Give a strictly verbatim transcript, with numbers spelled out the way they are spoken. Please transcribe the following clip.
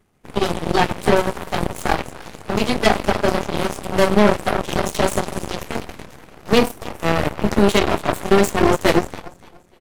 being lectures themselves. And we did that a couple of years in the more functional stress district with uh, inclusion of, of Louis Hamilton